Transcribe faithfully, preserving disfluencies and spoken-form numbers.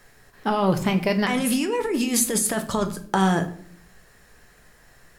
Oh, thank goodness. And have you ever used this stuff called uh,